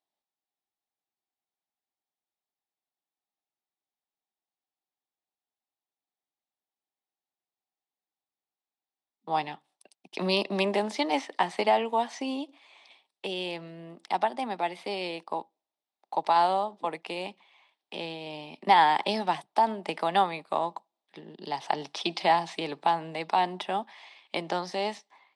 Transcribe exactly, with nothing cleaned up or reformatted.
Bueno, que mi mi intención es hacer algo así, em, aparte me parece co copado porque, eh, nada, es bastante económico las salchichas y el pan de Pancho, entonces